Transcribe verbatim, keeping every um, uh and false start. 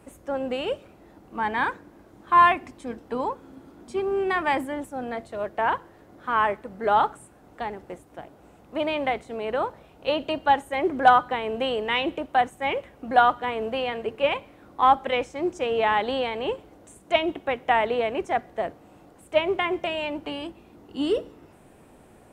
ఇస్తుంది మన హార్ట్ చుట్టూ చిన్న వెజల్స్ ఉన్న చోట హార్ట్ బ్లాక్స్ కనిపిస్తాయి. వినండొచ్చు మీరు, ఎయిటీ పర్సెంట్ బ్లాక్ అయింది, నైంటీ పర్సెంట్ బ్లాక్ అయింది, అందుకే ఆపరేషన్ చేయాలి అని, స్టెంట్ పెట్టాలి అని చెప్తారు. స్టెంట్ అంటే ఏంటి? ఈ